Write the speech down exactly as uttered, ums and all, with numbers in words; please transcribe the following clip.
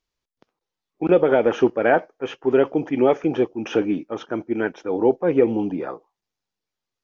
Una vegada superat, es podrà continuar fins a aconseguir els Campionats d'Europa i el Mundial.